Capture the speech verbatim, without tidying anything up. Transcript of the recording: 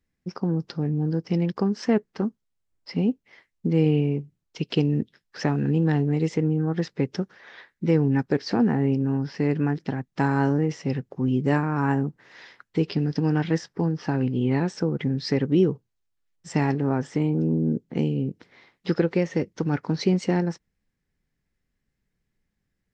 Y como todo el mundo tiene el concepto, ¿sí? De, de que, o sea, un animal merece el mismo respeto de una persona, de no ser maltratado, de ser cuidado, de que uno tenga una responsabilidad sobre un ser vivo. O sea, lo hacen, eh, yo creo que es eh, tomar conciencia de las